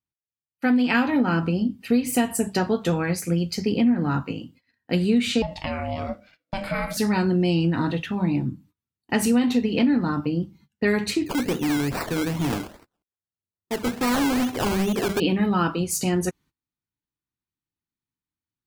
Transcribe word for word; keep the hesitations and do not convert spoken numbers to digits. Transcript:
From the outer lobby, three sets of double doors lead to the inner lobby, a U-shaped area that curves around the main auditorium. As you enter the inner lobby, there are two ticket windows straight ahead. At the far left end of the inner lobby stands a